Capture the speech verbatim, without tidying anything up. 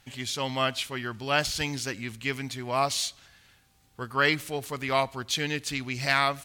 Thank you so much for your blessings that you've given to us. We're grateful for the opportunity we have